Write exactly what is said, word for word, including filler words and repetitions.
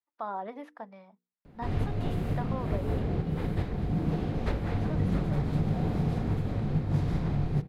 ぱあれですかね、夏に行った方がいい。そうですよね。